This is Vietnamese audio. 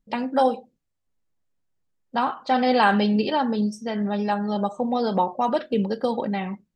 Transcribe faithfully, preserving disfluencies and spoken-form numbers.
tăng đôi. Đó cho nên là mình nghĩ là mình dần mình là người mà không bao giờ bỏ qua bất kỳ một cái cơ hội nào.